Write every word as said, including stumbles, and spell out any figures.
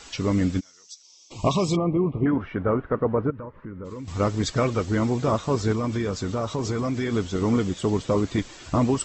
ჩება მიმდინარეობს. ახალ ზელანდიურ დღიურში დავით კაკაბაძე დათქვირდა, რომ რაგბის გარდა გვიამბობდა ახალ ზელანდიაზე და ახალ ზელანდიელებზე, რომლებიც როგორც დავითი ამბობს